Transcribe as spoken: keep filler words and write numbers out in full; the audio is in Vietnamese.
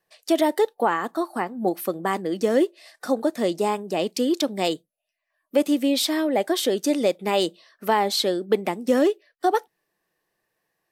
cho ra kết quả có khoảng một phần ba nữ giới không có thời gian giải trí trong ngày. Vậy thì vì sao lại có sự chênh lệch này và sự bình đẳng giới có bắt